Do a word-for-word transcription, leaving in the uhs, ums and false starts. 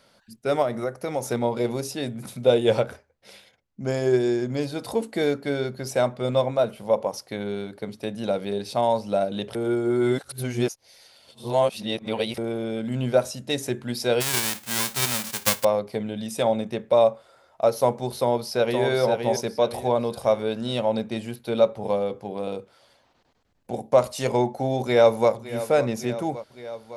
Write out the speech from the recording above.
Justement, exactement, c'est mon rêve aussi d'ailleurs. Mais, mais je trouve que, que, que c'est un peu normal, tu vois, parce que, comme je t'ai dit, la vie, elle change, la, les preuves de jeu, euh, l'université, c'est plus sérieux, plus autonome. C'est pas comme le lycée, on n'était pas à cent pour cent au sérieux, on pensait pas trop à notre avenir, on était juste là pour, euh, pour, euh, pour partir au cours et avoir du fun, et c'est tout.